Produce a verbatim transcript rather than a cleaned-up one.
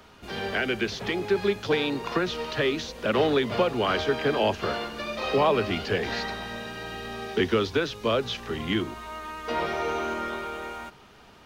And a distinctively clean, crisp taste that only Budweiser can offer. Quality taste. Because this Bud's for you.